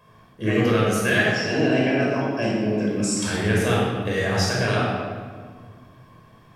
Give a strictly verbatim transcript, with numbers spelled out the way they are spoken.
いうことなんですね。そうなんじゃないかなと、はい、思っております。はい、皆さん、えー、明日から